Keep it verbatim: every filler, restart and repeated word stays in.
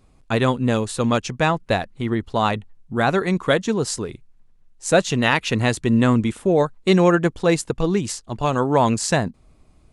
"I don't know so much about that," he replied, rather incredulously. "Such an action has been known before in order to place the police upon a wrong scent."